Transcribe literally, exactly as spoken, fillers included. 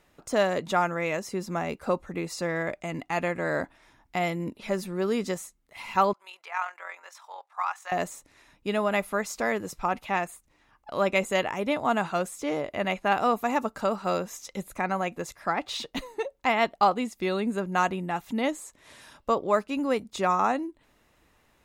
to John Reyes, who's my co-producer and editor, and has really just held me down during this whole process. You know, when I first started this podcast, like I said, I didn't want to host it. And I thought, oh, if I have a co-host, it's kind of like this crutch. I had all these feelings of not enoughness. But working with John,